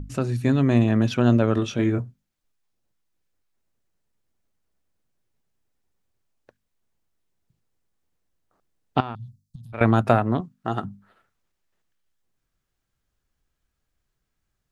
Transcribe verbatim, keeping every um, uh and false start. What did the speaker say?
estás diciendo me, me suenan de haberlos oído. Ah, rematar, ¿no? Ajá.